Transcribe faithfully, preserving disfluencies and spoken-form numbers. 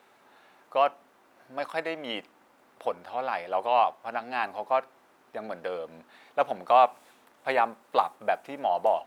ก็ไม่ค่อยได้มีผลเท่าไหร่แล้วก็พนักงานเขาก็ยังเหมือนเดิมแล้วผมก็พยายามปรับแบบที่หมอบอก